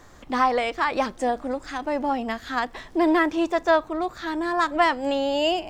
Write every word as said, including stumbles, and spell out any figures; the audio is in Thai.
ได้เลยค่ะอยากเจอคุณลูกค้าบ่อยๆนะคะนานๆทีจะเจอคุณลูกค้าน่ารักแบบนี้